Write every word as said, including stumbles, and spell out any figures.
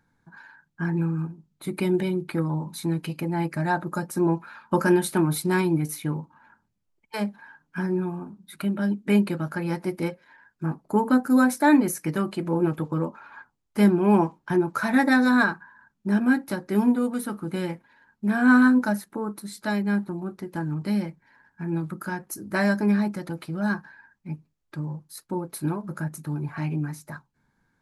あの、受験勉強をしなきゃいけないから、部活も他の人もしないんですよ。で、あの、受験ば勉強ばっかりやってて、まあ、合格はしたんですけど、希望のところ。でも、あの、体がなまっちゃって運動不足で、なんかスポーツしたいなと思ってたので、あの、部活、大学に入った時は、えっと、スポーツの部活動に入りました。